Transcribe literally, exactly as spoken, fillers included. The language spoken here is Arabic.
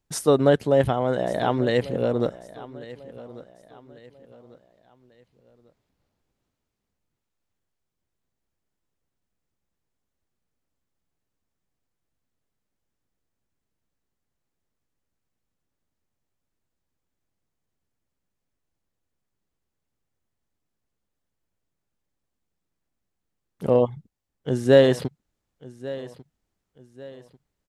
اسطى النايت لايف عمل عامله ايه في الغردقه؟ اه. ازاي اسمه؟